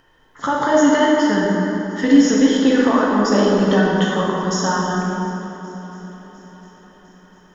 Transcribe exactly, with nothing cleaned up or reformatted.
Frau Präsidentin, für diese wichtige Verordnung sei Ihnen gedankt, Frau Kommissarin.